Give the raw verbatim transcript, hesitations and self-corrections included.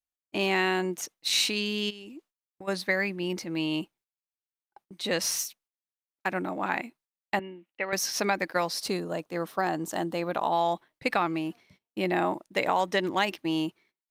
and she was very mean to me. Just I don't know why. And there was some other girls too, like they were friends, and they would all pick on me. You know, they all didn't like me,